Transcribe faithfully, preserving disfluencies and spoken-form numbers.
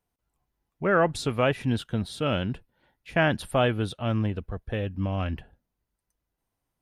Where observation is concerned, chance favours only the prepared mind.